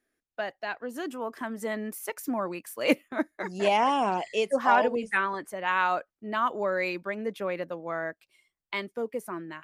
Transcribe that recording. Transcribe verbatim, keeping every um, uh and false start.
but that residual comes in six more weeks later. Yeah, it's so how always... do we balance it out? Not worry, bring the joy to the work, and focus on that.